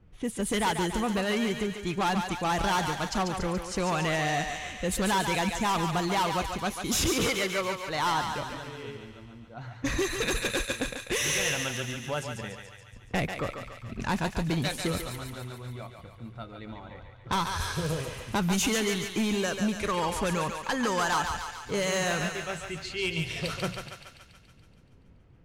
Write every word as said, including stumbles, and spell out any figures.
Stasera ha detto vabbè, venite tutti quanti qua in radio, facciamo promozione, suonate, cantiamo, balliamo, porti pasticcini al mio compleanno. Ne ha mangiati quasi tre. Ecco, hai fatto benissimo. Sto mangiando con gli occhi, ho puntato le more. Ah, avvicinate il, il microfono. Allora, eh... i pasticcini.